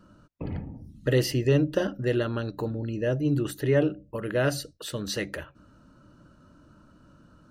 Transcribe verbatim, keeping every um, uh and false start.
Presidenta de la Mancomunidad Industrial Orgaz-Sonseca.